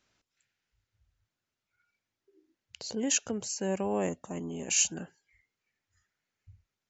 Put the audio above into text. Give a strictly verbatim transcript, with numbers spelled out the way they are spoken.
слишком сырое конечно